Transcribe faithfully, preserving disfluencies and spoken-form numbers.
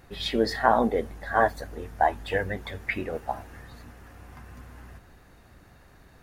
She was hounded constantly by German torpedo bombers.